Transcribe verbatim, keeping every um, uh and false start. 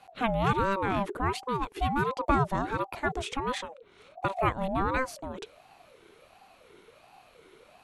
Henrietta and I, of course, knew that Fiametta de Belleville had accomplished her mission, but apparently no one else knew it.